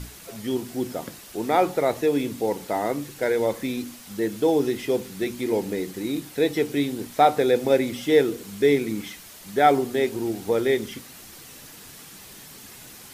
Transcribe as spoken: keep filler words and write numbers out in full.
Giurcuța. Un alt traseu important, care va fi de douăzeci și opt de kilometri, trece prin satele Mărișel, Beliș, Dealul Negru, Văleni și